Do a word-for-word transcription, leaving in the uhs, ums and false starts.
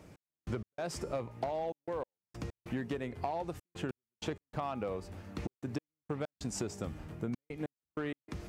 the best of all worlds. You're getting all the features of the chicken condos with the digging prevention system, the maintenance-free